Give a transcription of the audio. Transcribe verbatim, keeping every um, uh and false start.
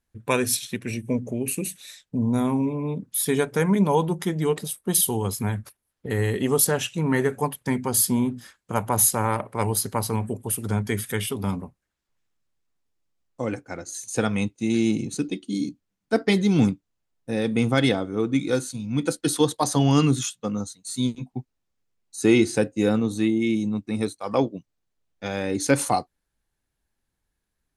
para esses tipos de concursos não seja até menor do que de outras pessoas, né? É, e você acha que, em média, quanto tempo assim para passar, para você passar num concurso grande ter que ficar estudando? Olha, cara, sinceramente, você tem que. Depende muito. É bem variável. Eu digo assim, muitas pessoas passam anos estudando assim, cinco, seis, sete anos e não tem resultado algum. É, isso é fato.